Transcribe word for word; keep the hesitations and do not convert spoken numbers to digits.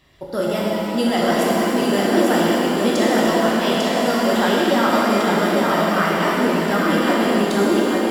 Một tội danh nhưng lại có sự khác biệt lớn như vậy. Để trả lời câu hỏi này, Jackson vừa thấy do ông lựa chọn lời hỏi hỏi áp dụng giống như các điều trấn